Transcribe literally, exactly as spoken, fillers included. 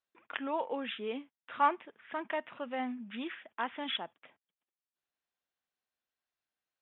Clos Augier, trente, cent quatre-vingt-dix à Saint-Chapt